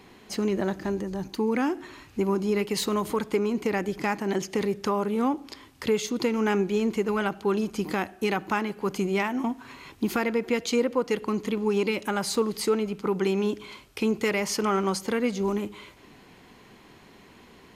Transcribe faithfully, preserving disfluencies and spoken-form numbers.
Dalla candidatura, devo dire che sono fortemente radicata nel territorio, cresciuta in un ambiente dove la politica era pane quotidiano. Mi farebbe piacere poter contribuire alla soluzione di problemi che interessano la nostra regione